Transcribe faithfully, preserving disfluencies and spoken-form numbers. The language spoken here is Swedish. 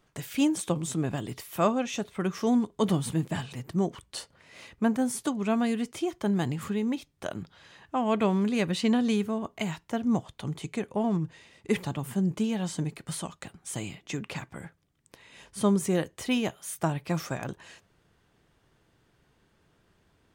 Det finns de som är väldigt för köttproduktion och de som är väldigt mot. Men den stora majoriteten människor i mitten, ja, de lever sina liv och äter mat de tycker om utan att fundera så mycket på saken, säger Jude Capper. Som ser tre starka skäl